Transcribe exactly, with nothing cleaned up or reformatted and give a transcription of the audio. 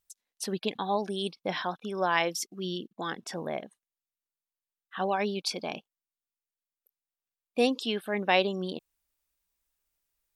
so we can all lead the healthy lives we want to live. How are you today? Thank you for inviting me